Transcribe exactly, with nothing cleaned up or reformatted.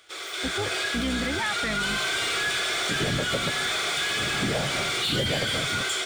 Itu genrenya apa emang?